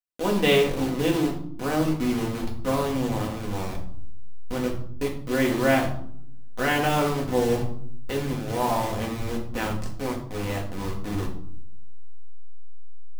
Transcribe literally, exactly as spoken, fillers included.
One day, a little brown beetle was crawling along the wall when a big gray rat ran out of a hole in the wall and looked down scornfully at the little beetle.